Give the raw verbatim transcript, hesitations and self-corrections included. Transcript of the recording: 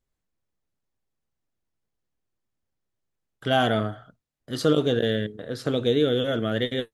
Claro, eso es lo que te- eso es lo que digo yo, el Madrid.